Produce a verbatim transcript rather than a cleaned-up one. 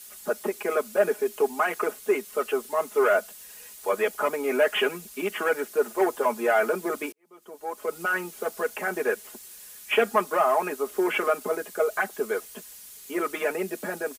particular benefit to microstates such as Montserrat. For the upcoming election, each registered voter on the island will be able to vote for nine separate candidates. Shepmon Brown is a social and political activist. He'll be an independent